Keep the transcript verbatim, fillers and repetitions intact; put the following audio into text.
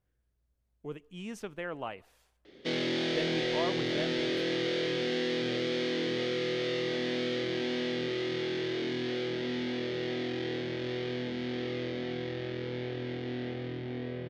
or the ease of their life than we are with them being